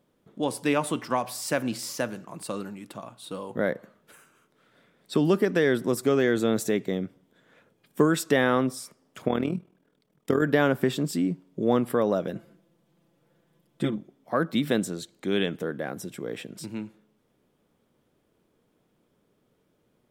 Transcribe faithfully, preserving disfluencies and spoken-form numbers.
Well, they also dropped seventy-seven on Southern Utah. So right. So look at theirs. Let's go to the Arizona State game. First downs, twenty. Third down efficiency, one for eleven. Dude, our defense is good in third down situations. Mm-hmm.